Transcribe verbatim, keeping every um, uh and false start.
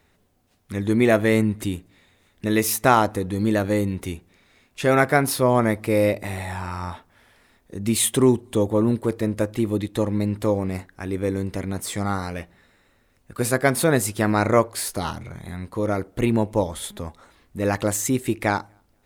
nel duemilaventi, nell'estate duemilaventi, c'è una canzone che eh, ha distrutto qualunque tentativo di tormentone a livello internazionale. E questa canzone si chiama Rockstar, è ancora al primo posto della classifica